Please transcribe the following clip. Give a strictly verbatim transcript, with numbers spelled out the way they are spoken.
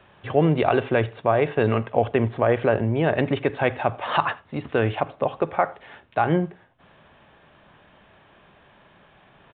rum, die alle vielleicht zweifeln und auch dem Zweifler in mir endlich gezeigt habe, ha, siehst du, ich hab's doch gepackt, dann